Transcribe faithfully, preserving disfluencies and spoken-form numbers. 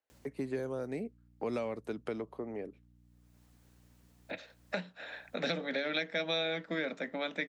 Mantequilla de maní o lavarte el pelo con miel. Dormir en una cama cubierta con mantequilla